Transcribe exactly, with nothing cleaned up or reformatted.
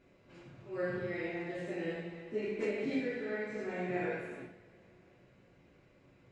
We're hearing. I'm just going to keep referring to my notes.